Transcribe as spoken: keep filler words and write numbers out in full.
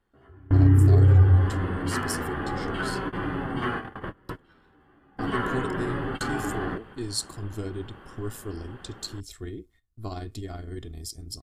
of thyroid specific tissues. And importantly, T four is converted peripherally to T three via deiodinase enzyme.